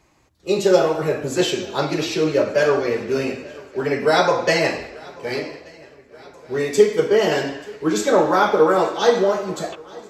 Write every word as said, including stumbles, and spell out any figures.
into that overhead position. I'm going to show you a better way of doing it. We're going to grab a band, okay? We're going to take the band, we're just going to wrap it around. I want you to